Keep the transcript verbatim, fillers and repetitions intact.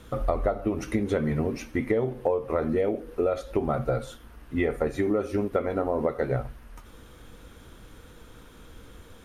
Al cap d'uns quinze minuts, piqueu o ratlleu les tomates i afegiu-les juntament amb el bacallà.